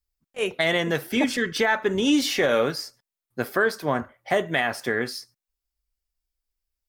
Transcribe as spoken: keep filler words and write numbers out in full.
Hey. And in the future Japanese shows, the first one, Headmasters,